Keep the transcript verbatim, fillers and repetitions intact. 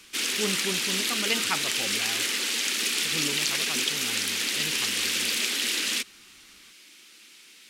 คุณคุณคุณไม่ต้องมาเล่นคำกับผมแล้วคุณรู้ไหมครับว่าตอนนี้คุณกำลังเล่นคำกับผม